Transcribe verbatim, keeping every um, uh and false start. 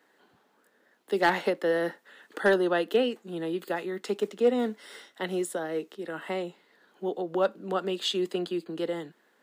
the guy at the pearly white gate, you know, you've got your ticket to get in. And he's like, you know, hey, what what, what makes you think you can get in?